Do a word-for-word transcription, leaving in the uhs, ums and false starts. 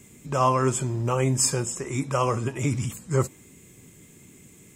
dollars and nine cents to eight dollars and eighty cents.